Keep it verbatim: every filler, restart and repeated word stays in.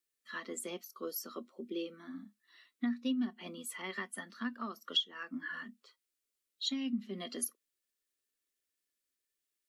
gerade selbst größere Probleme, nachdem er Pennys Heiratsantrag ausgeschlagen hat. Sheldon findet es